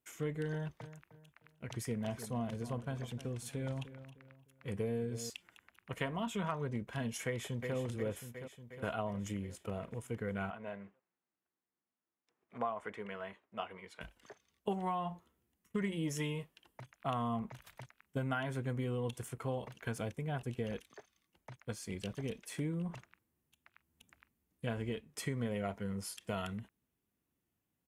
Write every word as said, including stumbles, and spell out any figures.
trigger. Like we see the next one. Is this one penetration kills too? It is. Okay, I'm not sure how I'm going to do penetration kills with the L M Gs, but we'll figure it out. And then Modern Warfare two melee, not going to use it. Overall, pretty easy. Um, the knives are going to be a little difficult because I think I have to get, let's see, I have to get two, yeah, I have to get two melee weapons done.